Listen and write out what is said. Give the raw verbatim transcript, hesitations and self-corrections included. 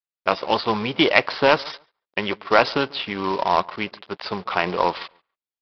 There's also MIDI access. When you press it, you are greeted with some kind of